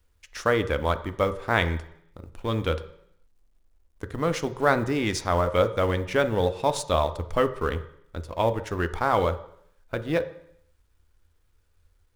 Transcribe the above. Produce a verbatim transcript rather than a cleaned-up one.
trader might be both hanged and plundered. The commercial grandees, however, though in general hostile to popery and to arbitrary power, had yet